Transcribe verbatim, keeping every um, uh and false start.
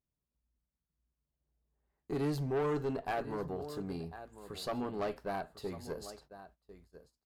It is more than admirable to me for someone like that to exist.